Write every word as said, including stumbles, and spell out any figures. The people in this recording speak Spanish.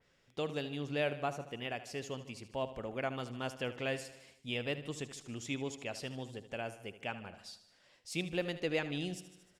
del newsletter vas a tener acceso anticipado a programas, masterclass y eventos exclusivos que hacemos detrás de cámaras. Simplemente ve a mi Insta